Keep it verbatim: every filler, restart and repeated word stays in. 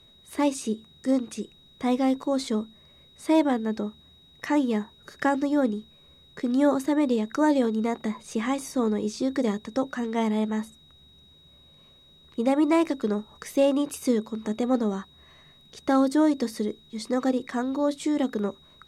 祭祀、軍事、対外交渉、裁判など、官や副官のように国を治める役割を担った支配層の一翼であったと考えられます。南内閣の北西に位置するこの建物は、北を上位とする吉野ヶ里環合集落の